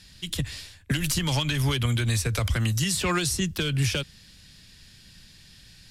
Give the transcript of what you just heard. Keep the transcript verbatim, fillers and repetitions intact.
L'ultime rendez-vous est donc donné cet après-midi sur le site du château.